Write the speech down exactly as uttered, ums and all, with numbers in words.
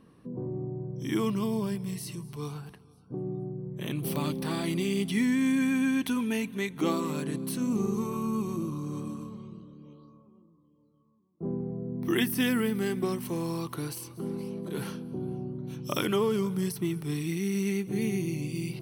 You know I miss you, but in fact I need you to make me got it too. Pretty remember focus. I know you miss me, baby.